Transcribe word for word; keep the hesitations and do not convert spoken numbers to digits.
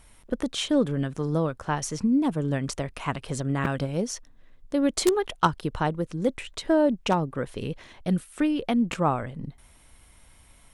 But the children of the lower classes never learnt their catechism nowadays. They were too much occupied with literature, geography, and free and drawing.